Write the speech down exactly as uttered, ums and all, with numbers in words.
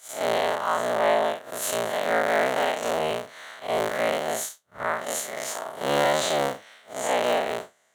and on the way, it seems that you were very light to me and pretty practice yourself. You mentioned that you